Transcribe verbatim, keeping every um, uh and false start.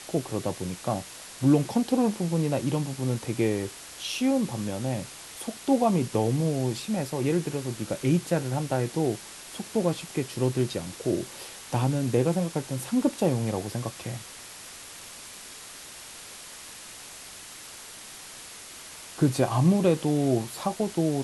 있고 그러다 보니까 물론 컨트롤 부분이나 이런 부분은 되게 쉬운 반면에 속도감이 너무 심해서 예를 들어서 네가 A자를 한다 해도 속도가 쉽게 줄어들지 않고 나는 내가 생각할 땐 상급자용이라고 생각해. 그치 아무래도 사고도